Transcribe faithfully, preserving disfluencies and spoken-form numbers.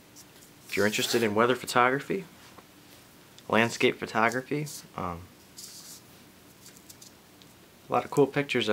If you're interested in weather photography, landscape photography, um, a lot of cool pictures